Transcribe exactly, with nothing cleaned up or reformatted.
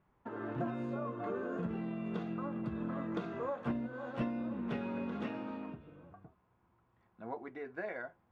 Now what we did there